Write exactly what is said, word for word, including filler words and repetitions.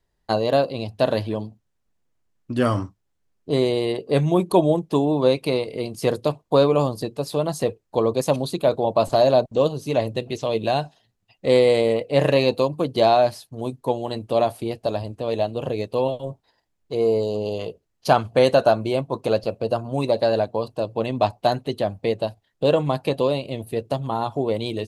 ganadera en esta región. Ya. Eh, es muy común tú ves que en ciertos pueblos o en ciertas zonas se coloque esa música como pasada de las doce, así la gente empieza a bailar. Eh, el reggaetón pues ya es muy común en todas las fiestas, la gente bailando reggaetón. Eh, champeta también, porque la champeta es muy de acá de la costa, ponen bastante champeta, pero más que todo en, en fiestas más juveniles.